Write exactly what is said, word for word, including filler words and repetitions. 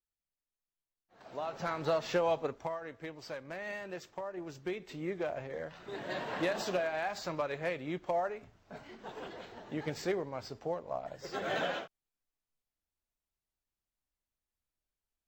A lot of times I'll show up at a party and people say, man, this party was beat till you got here. Yesterday I asked somebody, hey, do you party? You can see where my support lies.